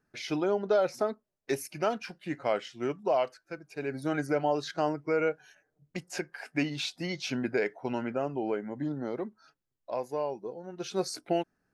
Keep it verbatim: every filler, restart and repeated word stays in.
Karşılıyor mu dersen eskiden çok iyi karşılıyordu da artık tabii televizyon izleme alışkanlıkları bir tık değiştiği için bir de ekonomiden dolayı mı bilmiyorum azaldı. Onun dışında sponsor